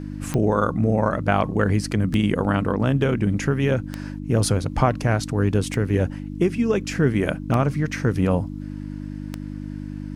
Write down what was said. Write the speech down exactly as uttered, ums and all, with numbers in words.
for more about where he's going to be around Orlando doing trivia. He also has a podcast where he does trivia. If you like trivia, not if you're trivial,